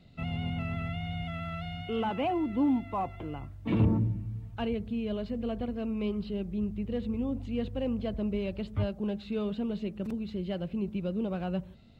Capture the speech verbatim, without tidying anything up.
La veu d'un poble. Ara aquí a les set de la tarda menys vint-i-tres minuts i esperem ja també aquesta connexió, sembla ser que pugui ser ja definitiva d'una vegada